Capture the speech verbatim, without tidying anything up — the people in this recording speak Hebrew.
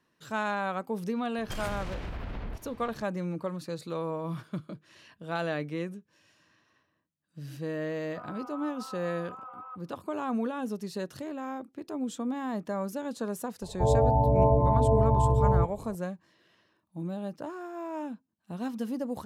רק עובדים עליך, בקיצור, כל אחד עם כל מה שיש לו רע להגיד. ועמית אומר שבתוך כל העמולה הזאת שהתחילה, פתאום הוא שומע את העוזרת של הסבתא שיושבת ממש מולה בשולחן הארוך הזה, אומרת, אה, הרב דוד אבוחצירא,